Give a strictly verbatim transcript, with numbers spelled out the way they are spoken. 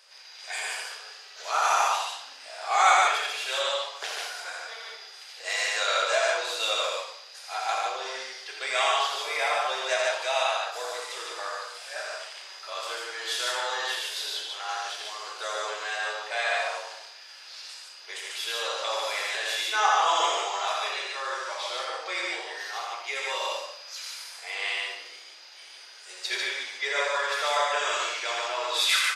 Wow. Yeah, all right, Mister Show. And uh, that was, uh, I, I believe, to be honest with you, I believe that was God working through her. Yeah. Because there's been several instances when I just wanted to throw in that old cow. Mister Priscilla told me that she's not the only one. I've been encouraged by several people here not to give up. And until you get over and start doing it, you don't know the